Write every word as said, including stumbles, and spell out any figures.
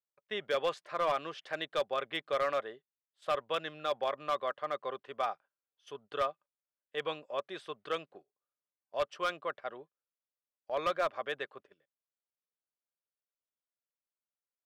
ଜାତି ବ୍ୟବସ୍ଥାର ଆନୁଷ୍ଠାନିକ ବର୍ଗୀକରଣରେ ସର୍ବନିମ୍ନ ବର୍ଣ୍ଣ ଗଠନ କରୁଥିବା ଶୂଦ୍ର ଏବଂ ଅତିଶୂଦ୍ରଙ୍କୁ ଅଛୁଆଁଙ୍କଠାରୁ ଅଲଗା ଭାବେ ଦେଖୁଥିଲେ।